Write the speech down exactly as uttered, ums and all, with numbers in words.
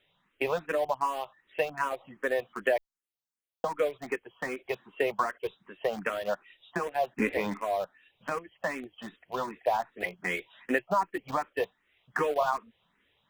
He lives in Omaha, same house he's been in for decades. Still goes and gets the same gets the same breakfast at the same diner. Still has the mm-hmm. same car. Those things just really fascinate me. And it's not that you have to go out